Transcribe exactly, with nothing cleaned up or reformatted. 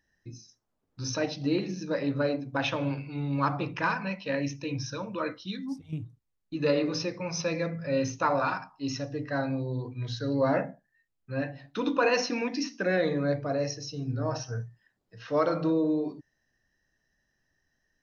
Isso. Do site deles, vai, vai baixar um, um A P K, né, que é a extensão do arquivo, Sim. e daí você consegue é, instalar esse A P K no, no celular, né? Tudo parece muito estranho, né? Parece assim, nossa, fora do